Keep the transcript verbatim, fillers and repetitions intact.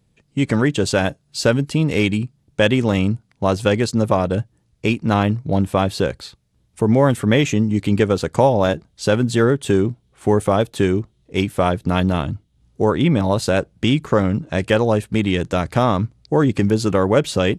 You can reach us at seventeen eighty Betty Lane, Las Vegas, Nevada, eight nine one five six. For more information, you can give us a call at seven zero two, four five two, eight five nine nine or email us at b crone at get a life media dot com, or you can visit our website